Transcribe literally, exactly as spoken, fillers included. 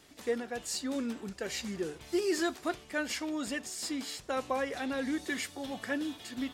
Generationenunterschiede. Diese Podcast-Show setzt sich dabei analytisch provokant mit